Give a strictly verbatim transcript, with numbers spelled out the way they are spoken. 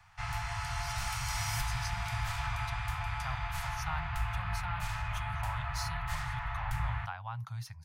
就佛山、中山、珠海四個粵港澳大灣區城市。